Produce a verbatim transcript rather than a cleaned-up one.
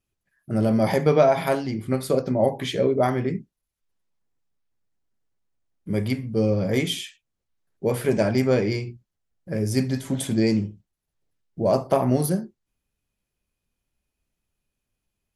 انا لما بحب بقى احلي وفي نفس الوقت ما اعكش قوي بعمل ايه؟ بجيب آه، عيش وافرد عليه بقى ايه، آه، زبدة فول سوداني، واقطع موزة.